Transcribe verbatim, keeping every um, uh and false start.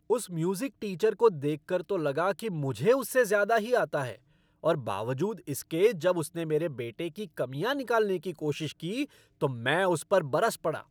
उस music teacher को देखकर तो लगा कि मुझे उससे ज़्यादा ही आता है और बावजूद इसके जब उसने मेरे बेटे की कमियाँ निकालने की कोशिश की तो मैं उस पर बरस पड़ा।